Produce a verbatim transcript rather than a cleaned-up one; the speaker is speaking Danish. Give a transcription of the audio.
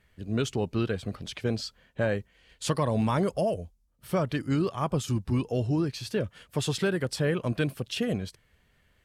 med store bededag som konsekvens heraf, så går der jo mange år, før det øgede arbejdsudbud overhovedet eksisterer. For så slet ikke at tale om den fortjeneste,